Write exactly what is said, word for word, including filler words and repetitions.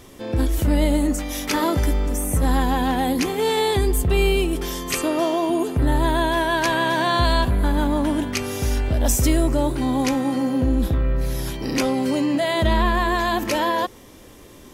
My friends, how could the silence be so loud? But I still go home knowing that I